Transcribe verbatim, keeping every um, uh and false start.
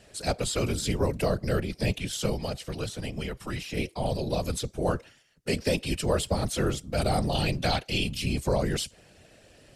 This episode of Zero Dark Nerdy. Thank you so much for listening. We appreciate all the love and support. Big thank you to our sponsors, bet online dot a g, for all your